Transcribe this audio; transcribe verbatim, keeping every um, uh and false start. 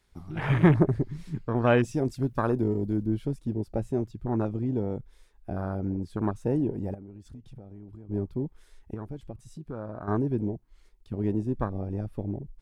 On va essayer un petit peu de parler de, de- de choses qui vont se passer un petit peu en avril euh, euh, sur Marseille. Il y a la mûrisserie qui va réouvrir bientôt. Et en fait, je participe à, à un événement qui est organisé par euh, Léa Formand.